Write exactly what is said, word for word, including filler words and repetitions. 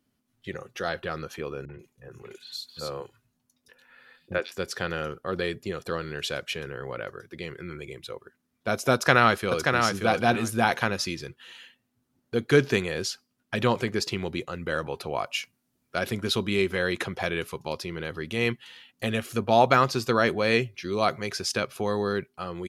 you know, drive down the field and, and lose. So that's, that's kind of, or they, you know, throw an interception or whatever, the game, and then the game's over. That's, that's kind of how I feel. That's kind of how I feel. That, that is that kind of season. The good thing is, I don't think this team will be unbearable to watch. I think this will be a very competitive football team in every game. And if the ball bounces the right way, Drew Lock makes a step forward. Um, we